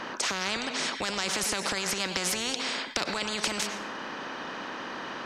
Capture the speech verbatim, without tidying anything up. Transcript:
time when life is so crazy and busy, but when you can